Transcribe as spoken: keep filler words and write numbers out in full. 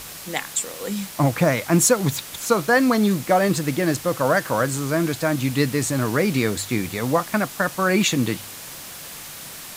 naturally. Okay, and so so then when you got into the Guinness Book of Records, as I understand you did this in a radio studio, what kind of preparation did you...